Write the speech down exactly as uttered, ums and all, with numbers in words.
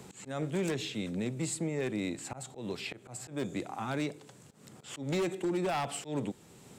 ნამდვილეში ნებისმიერი სასკოლო შეფასებები არის სუბიექტური და აბსურდული.